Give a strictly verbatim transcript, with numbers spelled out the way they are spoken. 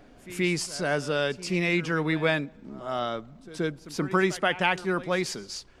feasts. As a teenager, we went uh, to some pretty spectacular places.